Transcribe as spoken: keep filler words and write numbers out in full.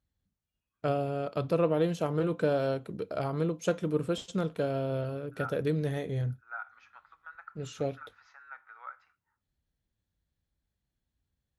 آه، اتدرب عليه، مش هعمله ك ك- اعمله بشكل بروفيشنال ك لا كتقديم نهائي يعني. لا، مش مطلوب منك مش بروفيشنال شرط. في سنك دلوقتي.